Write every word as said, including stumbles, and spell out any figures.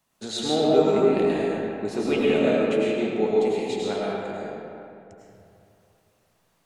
There's a small building there with a window which she bought tickets to Africa.